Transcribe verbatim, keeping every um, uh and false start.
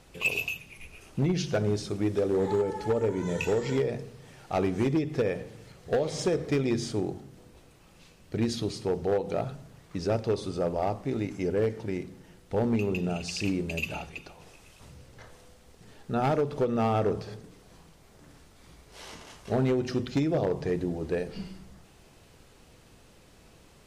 Ništa nisu vidjeli od ove tvorevine Božje, ali vidite, osjetili su prisustvo Boga i zato su zavapili i rekli: pomiluj nas, sine Davidov. Narod kod narod. On je učutkivao te ljude.